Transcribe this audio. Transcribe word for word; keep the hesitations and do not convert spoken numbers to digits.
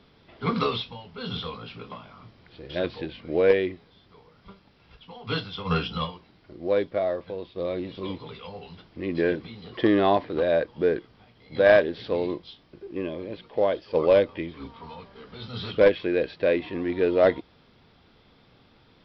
Who do those small business owners rely on? See, that's just way... Small business owners know... Way powerful, so I usually need to tune off of that, but that is so, you know, that's quite selective, especially that station, because I